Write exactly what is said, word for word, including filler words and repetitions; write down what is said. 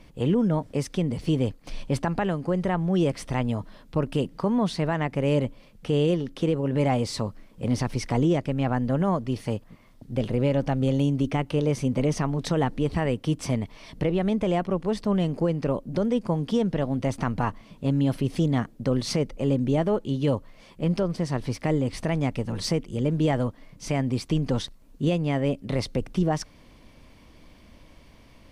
El uno es quien decide. Estampa lo encuentra muy extraño, porque ¿cómo se van a creer que él quiere volver a eso? En esa fiscalía que me abandonó, dice. Del Rivero también le indica que les interesa mucho la pieza de Kitchen. Previamente le ha propuesto un encuentro. ¿Dónde y con quién?, pregunta Estampa. En mi oficina, Dolcet, el enviado y yo. Entonces al fiscal le extraña que Dolcet y el enviado sean distintos y añade respectivas